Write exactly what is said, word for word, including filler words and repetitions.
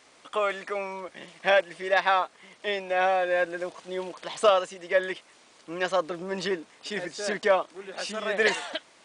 نقول لكم هاد الفلاحه ان هذا وقت اليوم وقت الحصاد سيدي قال لك الناس تضرب المنجل شي في السلكه شي يدرس